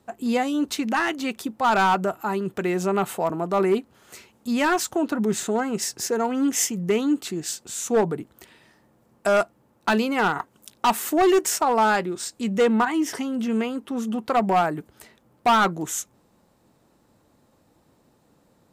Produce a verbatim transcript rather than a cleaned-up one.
e a entidade equiparada à empresa na forma da lei, e as contribuições serão incidentes sobre uh, a linha A, a folha de salários e demais rendimentos do trabalho pagos